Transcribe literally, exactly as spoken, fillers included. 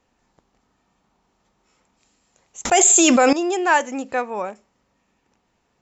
спасибо мне не надо никого